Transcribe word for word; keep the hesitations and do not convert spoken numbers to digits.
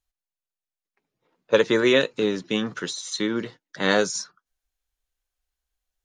Pedophilia is being pursued as